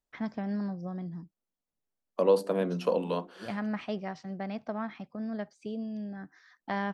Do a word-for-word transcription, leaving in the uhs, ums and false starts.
احنا كمان منظمينها. خلاص تمام ان شاء الله. دي اهم حاجة عشان البنات طبعا هيكونوا لابسين آه،